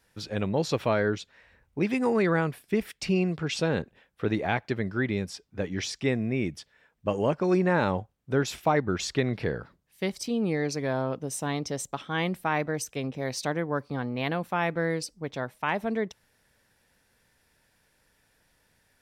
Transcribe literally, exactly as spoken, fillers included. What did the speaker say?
and emulsifiers, leaving only around fifteen percent for the active ingredients that your skin needs. But luckily now, there's Fiber Skincare. fifteen years ago, the scientists behind Fiber Skincare started working on nanofibers, which are five hundred